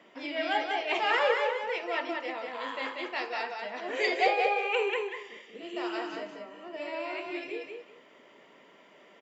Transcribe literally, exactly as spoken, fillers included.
You never take eh? Why you never take? What did they help you? Next time go ask them. Next time ask them. What the hell? Really?